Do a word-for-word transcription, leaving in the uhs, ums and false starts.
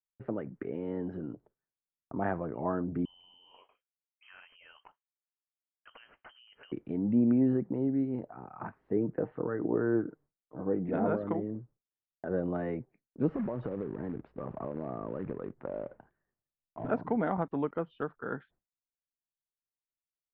different like bands, and I might have like R and B, indie music maybe. Uh, I think that's the right word, or right genre. Yeah, that's cool. I mean. And then like just a bunch of other random stuff. I don't know. I like it like that. Um, that's cool, man. I'll have to look up Surf Curse.